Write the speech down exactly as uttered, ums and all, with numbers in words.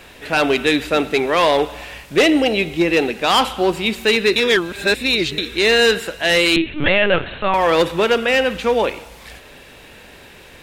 time we do something wrong. Then when you get in the Gospels, you see that he is a man of sorrows, but a man of joy.